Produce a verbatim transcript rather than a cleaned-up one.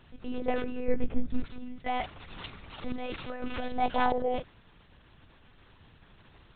see it every year because we use that to make where we're going to make out of it.